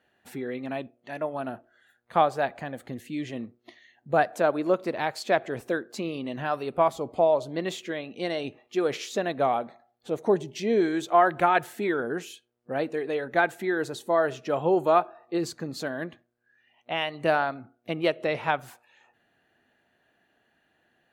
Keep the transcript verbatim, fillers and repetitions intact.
fearing, and I, I don't want to cause that kind of confusion. But uh, we looked at Acts chapter thirteen and how the Apostle Paul is ministering in a Jewish synagogue. So, of course, Jews are God-fearers, right? They're, they are God-fearers as far as Jehovah is concerned. And um, and yet they have